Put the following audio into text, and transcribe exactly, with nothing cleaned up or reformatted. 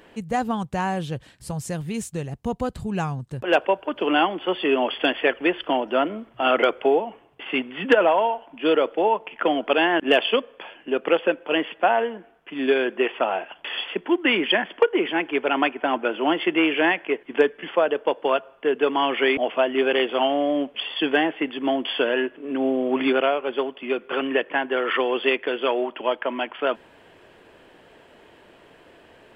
davantage son service de la popote roulante. La popote roulante, ça, c'est, c'est un service qu'on donne, un repas. C'est dix dollars du repas qui comprend la soupe, le principal, puis le dessert. C'est pour des gens, c'est pas des gens qui vraiment qui ont besoin, c'est des gens qui ne veulent plus faire de popote, de manger. On fait la livraison, puis souvent c'est du monde seul. Nos livreurs, eux autres, ils prennent le temps de jaser avec eux autres, voir comment que ça